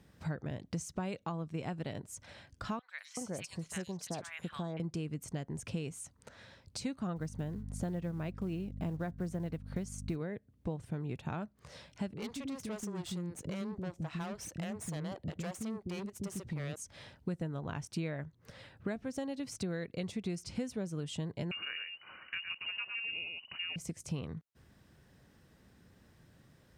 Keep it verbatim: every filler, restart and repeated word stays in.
Department, despite all of the evidence. Congress, Congress has taken steps to try in David Snedden's case. Two congressmen, Senator Mike Lee and Representative Chris Stewart, both from Utah, have introduced resolutions in both the House and Senate addressing David's disappearance within the last year. Representative Stewart introduced his resolution in twenty sixteen.